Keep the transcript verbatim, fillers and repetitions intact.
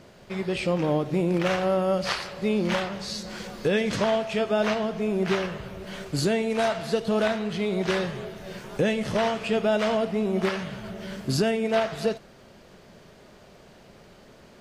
به شما دین است دین است ای خاک بلا دیده زینب ز تو رنجیده ای خاک بلا دیده زینب ز